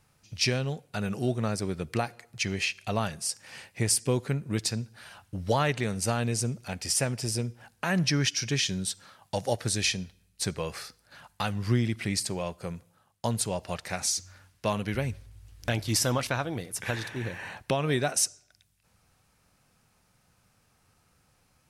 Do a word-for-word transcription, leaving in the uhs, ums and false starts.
Journal and an organizer with the Black Jewish Alliance. He has spoken, written widely on Zionism, anti-Semitism and Jewish traditions of opposition to both. I'm really pleased to welcome onto our podcast Barnaby Raine. Thank you so much for having me. It's a pleasure to be here. Barnaby, that's